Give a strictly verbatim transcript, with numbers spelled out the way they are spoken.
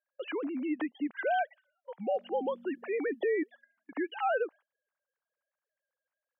You need to keep track of multiple monthly payment dates if you're tired of